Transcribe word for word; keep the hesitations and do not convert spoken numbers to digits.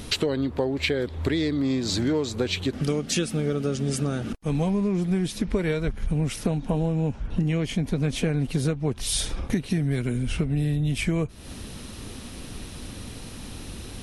Что они получают премии, звездочки? Да вот, честно говоря, даже не знаю. По-моему, нужно навести порядок, потому что там, по-моему, не очень-то начальники заботятся. Какие меры? Чтобы ничего...